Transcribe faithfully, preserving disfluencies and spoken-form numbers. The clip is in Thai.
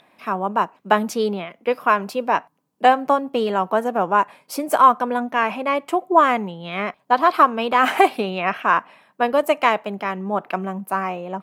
ค่ะว่าแบบบางทีเนี่ยด้วยความที่แบบเริ่มต้นปีเราก็จะแบบว่าฉันจะออกกำลังกายให้ได้ทุกวันอย่างเงี้ยแล้วถ้าทำไม่ได้อย่างเงี้ยค่ะมันก็จะกลายเป็นการหมดกำลังใจแล้ว